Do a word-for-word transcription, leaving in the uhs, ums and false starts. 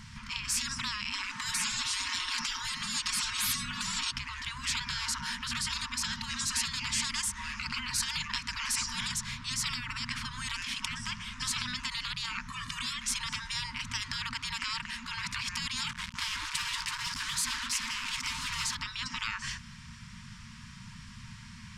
Eh, siempre es posible y estilo de vida y que sea visible y que contribuya a todo eso. Nosotros el año pasado estuvimos haciendo talleres eh, con la zona, hasta con las escuelas, y eso la verdad que fue muy gratificante, no solamente en el área cultural, sino también está en todo lo que tiene que ver con nuestra historia, que muchos de ellos todavía conocemos, y está bueno eso también para...